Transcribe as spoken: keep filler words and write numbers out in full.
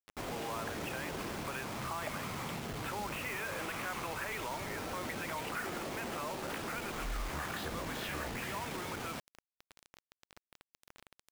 All island chain, but it's timing. Torch here in the capital Halong is focusing on cruise missiles and predator. Maximum is beyond rumors of